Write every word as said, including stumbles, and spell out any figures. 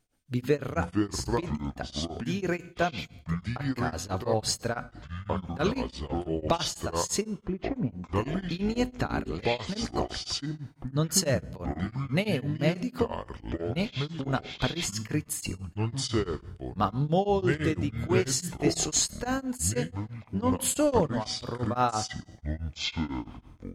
vi verrà spedita direttamente a casa vostra. Da lì basta semplicemente iniettarle nel corpo. Non servono né un medico né una prescrizione. Ma molte di queste sostanze non sono approvate